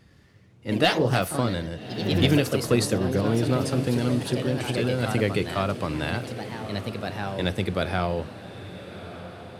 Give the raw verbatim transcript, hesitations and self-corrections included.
And that will have fun in it. Even if the place that we're going is not something that I'm super interested in, I think I get caught up on that. And I think about how... And I think about how...